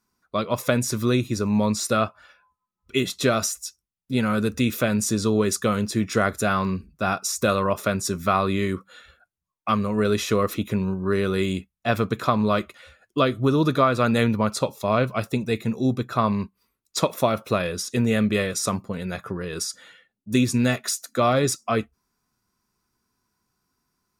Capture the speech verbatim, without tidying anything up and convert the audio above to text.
Like, offensively, he's a monster. It's just, you know, the defense is always going to drag down that stellar offensive value. I'm not really sure if he can really ever become like, like with all the guys I named in my top five, I think they can all become top five players in the N B A at some point in their careers. These next guys, I